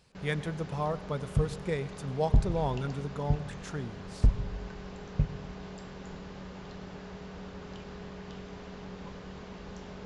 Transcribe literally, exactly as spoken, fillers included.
He entered the park by the first gate and walked along under the gaunt trees.